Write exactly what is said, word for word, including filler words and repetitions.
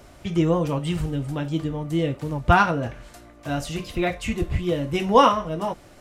vidéo. Aujourd'hui, vous, vous m'aviez demandé qu'on en parle. Un sujet qui fait l'actu depuis des mois, hein, vraiment.